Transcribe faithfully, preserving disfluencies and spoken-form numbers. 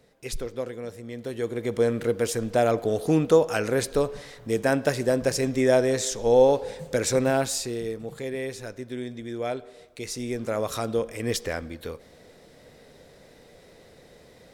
Estos dos reconocimientos yo creo que pueden representar al conjunto, al resto de tantas y tantas entidades o personas, eh, mujeres a título individual que siguen trabajando en este ámbito.